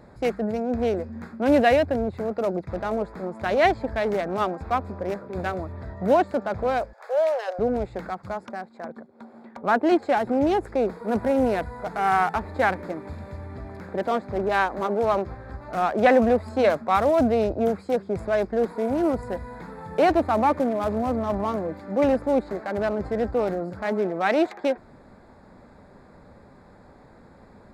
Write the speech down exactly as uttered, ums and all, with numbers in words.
все это две недели, но не дает им ничего трогать, потому что настоящий хозяин, мама с папой, приехали домой. Вот что такое умная, думающая кавказская овчарка. В отличие от немецкой, например, овчарки, при том, что я могу вам, я люблю все породы, и у всех есть свои плюсы и минусы, эту собаку невозможно обмануть. Были случаи, когда на территорию заходили воришки,